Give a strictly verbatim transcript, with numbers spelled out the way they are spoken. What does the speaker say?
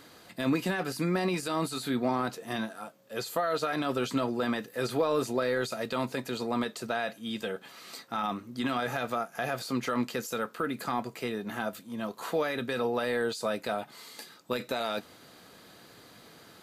And we can have as many zones as we want, and uh, as far as I know, there's no limit. As well as layers, I don't think there's a limit to that either. Um, you know, I have uh, I have some drum kits that are pretty complicated and have, you know, quite a bit of layers, like uh, like the